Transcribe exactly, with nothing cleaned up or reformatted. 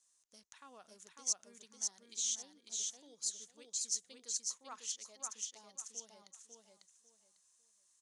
Their power over this brooding man is shown by the force with which his fingers crushed against his bowed forehead.